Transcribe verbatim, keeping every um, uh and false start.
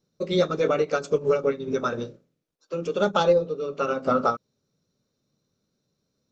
তো কি আমাদের বাড়ির কাজকর্ম করে নিতে পারবে, তো যতটা পারে অন্তত তারা, কারণ